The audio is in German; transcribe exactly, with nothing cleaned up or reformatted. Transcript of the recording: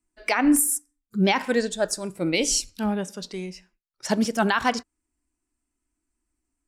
Ganz merkwürdige Situation für mich. Oh, das verstehe ich. Das hat mich jetzt auch nachhaltig